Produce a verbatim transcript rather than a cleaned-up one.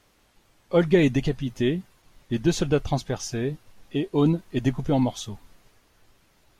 Olga est décapitée, les deux soldats transpercés, et Aune est découpé en morceaux.